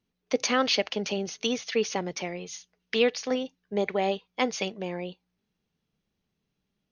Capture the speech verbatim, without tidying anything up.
The township contains these three cemeteries: Beardsley, Midway, and Saint Mary.